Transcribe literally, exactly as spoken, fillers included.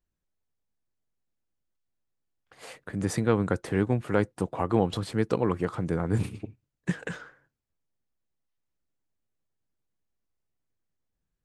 근데 생각해보니까 드래곤 플라이트도 과금 엄청 심했던 걸로 기억하는데 나는.